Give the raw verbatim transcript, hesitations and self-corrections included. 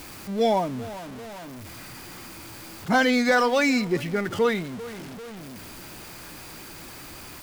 one. Honey, you gotta leave if you're gonna cleave.